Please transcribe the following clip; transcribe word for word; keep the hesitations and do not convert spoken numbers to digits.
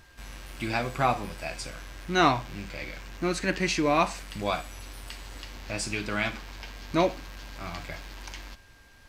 Do you have a problem with that, sir? No. Okay, good. You know what's going to piss you off? What? It has to do with the ramp? Nope. Oh, okay.